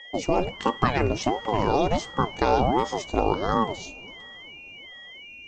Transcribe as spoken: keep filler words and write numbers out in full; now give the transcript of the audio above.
Suelen pagar los empleadores por cada uno de sus trabajadores.